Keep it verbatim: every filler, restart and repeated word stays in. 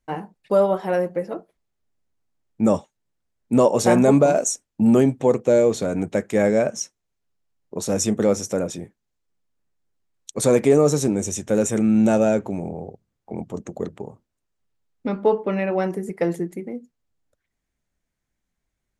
Ah, ¿puedo bajar de peso? No, no, o sea, en Tampoco. ambas, no importa, o sea, neta, qué hagas, o sea, siempre vas a estar así. O sea, de que ya no vas a necesitar hacer nada como, como por tu cuerpo. ¿Me puedo poner guantes y calcetines?